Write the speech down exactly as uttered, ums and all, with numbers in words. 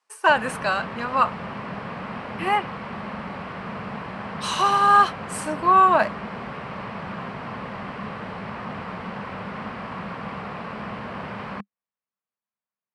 サーですか？やば。え。はあ、すごい。